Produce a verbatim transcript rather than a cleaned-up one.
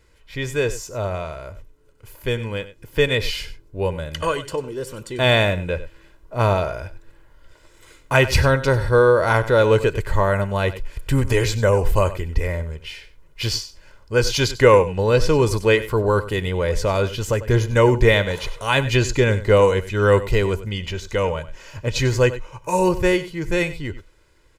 She's this uh, Finland Finnish woman. Oh, you told me this one too. And uh, I turn to her after I look at the car, and I'm like, dude, there's no fucking damage. Just let's just go. Melissa was late for work anyway, so I was just like, there's no damage. I'm just gonna go if you're okay with me just going. And she was like, oh, thank you, thank you.